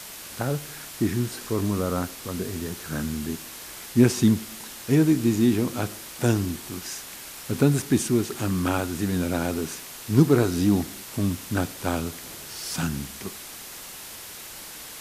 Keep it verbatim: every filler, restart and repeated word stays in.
que Jesus formulará quando Ele é grande. E assim, eu desejo a tantos, a tantas pessoas amadas e veneradas no Brasil, um Natal Santo.